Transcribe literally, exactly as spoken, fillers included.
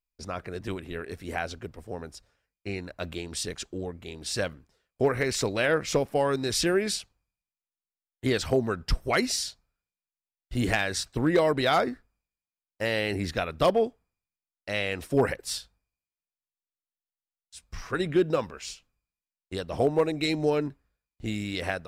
is not going to do it here if he has a good performance in a game six or game seven. Jorge Soler, so far in this series, he has homered twice. He has three R B I, and he's got a double and four hits. It's pretty good numbers. He had the home run in game one. He had